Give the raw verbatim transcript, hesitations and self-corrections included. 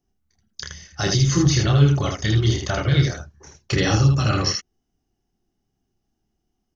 Allí funcionaba el cuartel militar belga, creado para los